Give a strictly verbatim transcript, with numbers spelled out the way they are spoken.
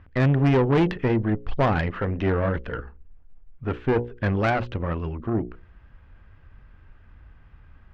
And we await a reply from dear Arthur, the fifth and last of our little group.